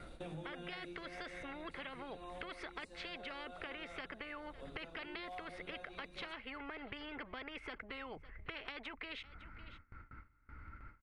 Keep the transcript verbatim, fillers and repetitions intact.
अगे तुस स्मूथ रवो, तुस अच्छी जॉब करी सकदे हो ते कन्नै तुस एक अच्छा ह्यूमन बीइंग बनी सकदे हो ते एजुकेशन